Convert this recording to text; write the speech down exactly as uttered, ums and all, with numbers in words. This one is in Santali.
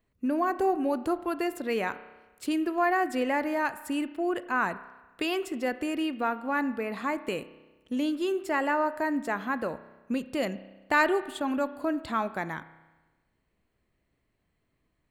ᱱᱚᱣᱟ ᱫᱚ ᱢᱚᱫᱽᱫᱷᱚᱯᱨᱚᱫᱮᱥ ᱨᱮᱭᱟᱜ ᱪᱷᱤᱱᱫᱣᱟᱲᱟ ᱡᱤᱞᱟ ᱨᱮᱭᱟᱜ ᱥᱤᱨᱯᱩᱨ ᱟᱨ ᱯᱮᱧᱪ ᱡᱟᱹᱛᱤᱭᱟᱹᱨᱤ ᱵᱟᱜᱽᱣᱟᱱ ᱵᱮᱲᱦᱟᱭᱛᱮ ᱞᱤᱸᱜᱤᱱ ᱪᱟᱞᱟᱣ ᱟᱠᱟᱱ ᱡᱟᱦᱟᱸ ᱫᱚ ᱢᱤᱫᱴᱟᱝ ᱛᱟᱹᱨᱩᱵ ᱥᱚᱝᱨᱚᱠᱠᱷᱚᱱ ᱴᱷᱟᱣ ᱠᱟᱱᱟ ᱾